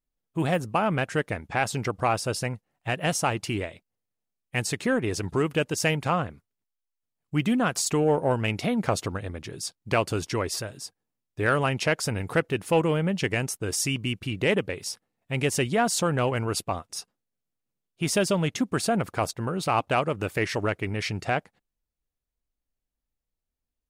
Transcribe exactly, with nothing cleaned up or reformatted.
who heads biometric and passenger processing at S I T A, and security is improved at the same time. We do not store or maintain customer images, Delta's Joyce says. The airline checks an encrypted photo image against the C B P database and gets a yes or no in response. He says only two percent of customers opt out of the facial recognition tech,